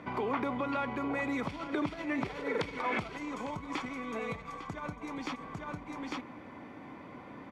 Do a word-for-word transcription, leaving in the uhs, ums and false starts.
cold blood मेरी hood मेरी होगी सील चल की मशीन चल की मशीन